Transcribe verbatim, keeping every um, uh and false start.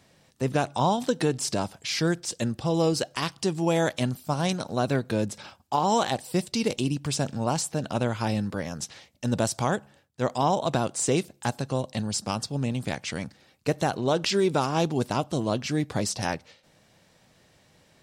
They've got all the good stuff, shirts and polos, activewear, and fine leather goods, all at fifty to eighty percent less than other high-end brands. And the best part? They're all about safe, ethical, and responsible manufacturing. Get that luxury vibe without the luxury price tag.